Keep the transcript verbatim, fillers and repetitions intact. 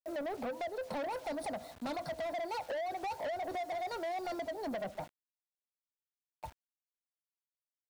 නෙමෙයි ගොඩබිලි කවුරුත් තමසම මම කතා කරන ඕන දෙයක් ඕන විදිහට කරගෙන මේ මම මෙතන ඉඳගත්තා